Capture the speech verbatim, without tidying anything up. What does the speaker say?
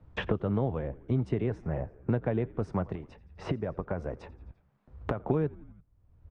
Что-то новое, интересное, на коллег посмотреть, себя показать. Такое